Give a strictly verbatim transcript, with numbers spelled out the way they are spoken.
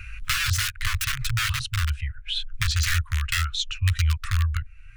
Where is that contemptible husband of yours? Missus Harcourt asked, looking up from her book.